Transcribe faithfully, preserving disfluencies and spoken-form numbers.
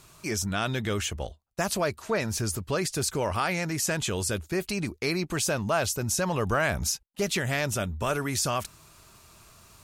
is non-negotiable. That's why Quince is the place to score high-end essentials at fifty to eighty percent less than similar brands. Get your hands on buttery soft